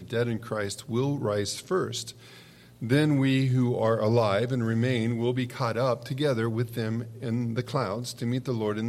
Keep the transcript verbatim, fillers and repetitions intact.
dead in Christ will rise first. Then we who are alive and remain will be caught up together with them in the clouds to meet the Lord in